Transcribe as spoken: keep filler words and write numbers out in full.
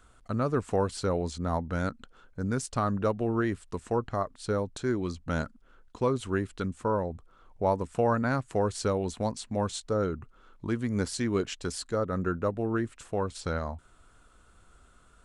Another foresail was now bent, and this time double-reefed. The foretopsail too was bent, close-reefed and furled, while the fore and aft foresail was once more stowed, leaving the Sea Witch to scud under double-reefed foresail.